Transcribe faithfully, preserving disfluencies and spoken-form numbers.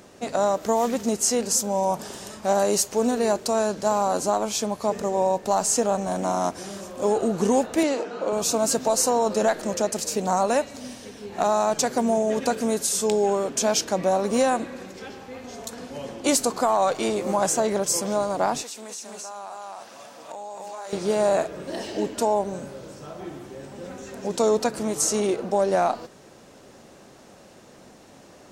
Prvobitni cilj smo ispunili, a to je da završimo kao prvoplasirane na, u grupi, što nas je poslalo direktno u četvrtfinale. Čekamo utakmicu Češka-Belgija. Isto kao i moja saigračica Milena Rašić, mislim da je u, tom, u toj utakmici bolja